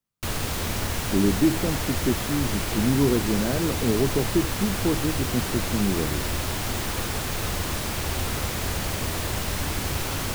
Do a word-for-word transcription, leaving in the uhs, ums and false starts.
Pour les descentes successives jusqu'au niveau régional, on reportait tout projet de construction nouvelle.